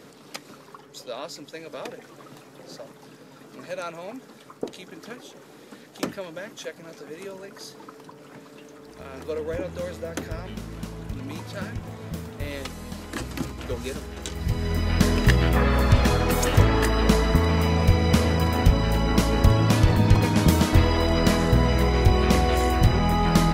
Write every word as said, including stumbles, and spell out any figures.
It's the awesome thing about it. So I'm gonna head on home, keep in touch, keep coming back, checking out the video links. Uh, go to right outdoors dot com in the meantime, and go get them.